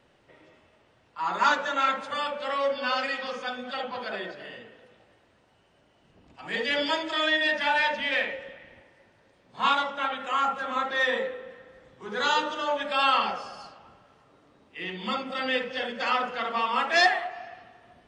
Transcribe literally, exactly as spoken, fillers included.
આ રાજ્યના છ કરોડ નાગરિકો સંકલ્પ કરે છે. અમે જે મંત્ર લઈને ચાલ્યા છીએ, ભારતના વિકાસને માટે ગુજરાતનો વિકાસ, એ મંત્રને ચરિતાર્થ કરવા માટે